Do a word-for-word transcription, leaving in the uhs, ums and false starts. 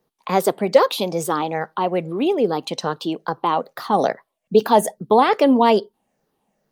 As a production designer, I would really like to talk to you about color, because black and white